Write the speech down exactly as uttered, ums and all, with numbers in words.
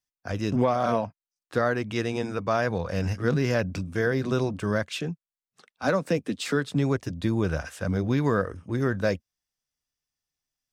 I did. Wow. I started getting into the Bible and really had very little direction. I don't think the church knew what to do with us. I mean, we were, we were like